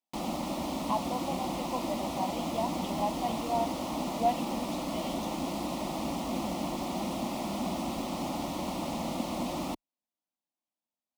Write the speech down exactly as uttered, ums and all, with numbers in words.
Atzoko notzeko ferrokarrila irratsaioan joan ikusten egin zuten.